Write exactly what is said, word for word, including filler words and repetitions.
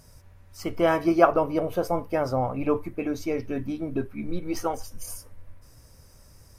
C'était un vieillard d'environ soixante-quinze ans, il occupait le siège de Digne depuis mille huit cent six.